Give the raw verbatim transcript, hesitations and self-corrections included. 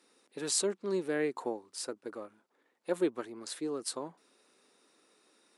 "It is certainly very cold," said Pegada. "Everybody must feel it so."